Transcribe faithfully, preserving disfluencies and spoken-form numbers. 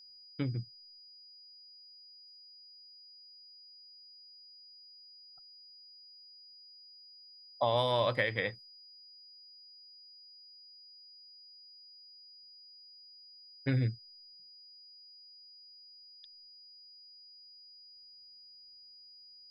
嗯哦，OK OK，嗯哼